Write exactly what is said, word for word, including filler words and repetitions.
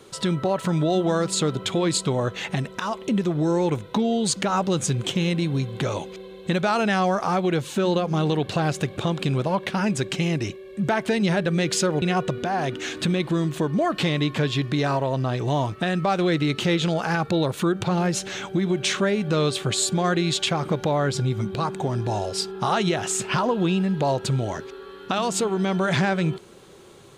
Costume bought from Woolworths or the toy store, and out into the world of ghouls, goblins, and candy we'd go. In about an hour, I would have filled up my little plastic pumpkin with all kinds of candy. Back then, you had to make several out the bag to make room for more candy because you'd be out all night long. And by the way, the occasional apple or fruit pies, we would trade those for Smarties, chocolate bars, and even popcorn balls. Ah yes, Halloween in Baltimore. I also remember having